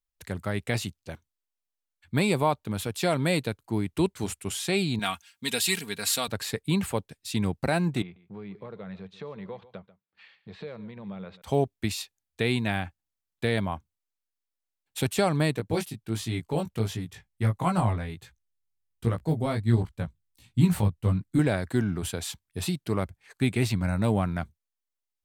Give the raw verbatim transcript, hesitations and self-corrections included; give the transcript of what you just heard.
hetkel ka ei käsitle. Meie vaatame sotsiaalmeediat kui tutvustusseina, mida sirvides saadakse infot sinu brändi või organisatsiooni kohta. Ja see on minu meelest hoopis teine teema. Sotsiaalmeedia postitusi, kontosid ja kanaleid tuleb kogu aeg juurde. Infot on ülekülluses ja siit tuleb kõige esimene nõuanne.